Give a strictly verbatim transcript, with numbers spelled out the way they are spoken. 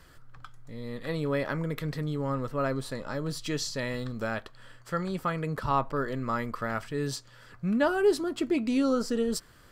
And anyway, I'm going to continue on with what I was saying. I was just saying that for me, finding copper in Minecraft is not as much a big deal as it is